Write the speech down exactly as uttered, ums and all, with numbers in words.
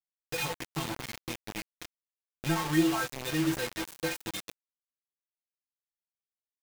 not realizing that it is a necessity.